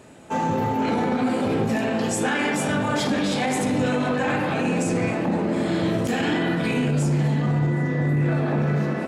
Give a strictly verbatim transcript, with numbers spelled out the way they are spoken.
Знаем с тобой, что счастье было так близко, так близко.